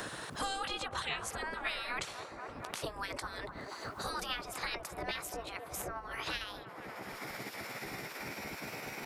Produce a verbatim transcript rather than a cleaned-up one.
Who did you pass on the road? Tim went on, holding out his hand to the messenger for some more hay.